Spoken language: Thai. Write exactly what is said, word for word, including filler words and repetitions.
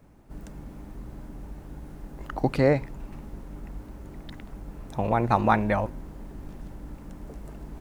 โอเคสองวันสามวันเดี๋ยว